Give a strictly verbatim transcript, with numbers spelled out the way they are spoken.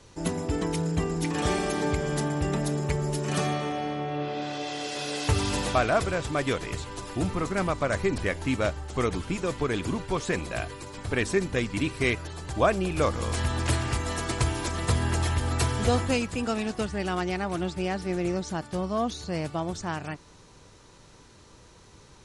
Palabras Mayores, un programa para gente activa producido por el Grupo Senda. Presenta y dirige Juani Loro. doce y cinco minutos de la mañana, buenos días, bienvenidos a todos. Eh, vamos a arrancar.